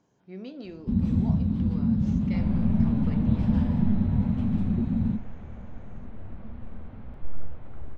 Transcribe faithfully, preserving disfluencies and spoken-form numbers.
You mean you you walk into a scam company lah?